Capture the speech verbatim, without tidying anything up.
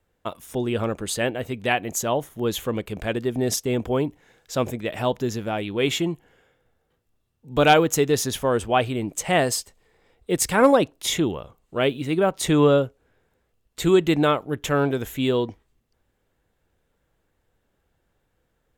uh, fully one hundred percent. I think that in itself was, from a competitiveness standpoint, something that helped his evaluation. But I would say this as far as why he didn't test, it's kind of like Tua, right? You think about Tua. Tua did not return to the field